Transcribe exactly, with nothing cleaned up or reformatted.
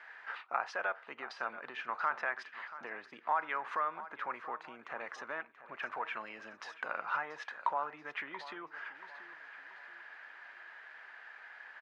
Uh, setup, they give some additional context. There's the audio from the twenty fourteen TEDx event, which unfortunately isn't the highest quality that you're used to.